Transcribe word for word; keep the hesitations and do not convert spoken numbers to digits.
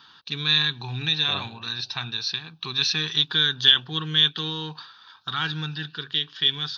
कि मैं घूमने जा रहा हूँ हाँ राजस्थान जैसे, तो जैसे एक जयपुर में तो राज मंदिर करके एक फेमस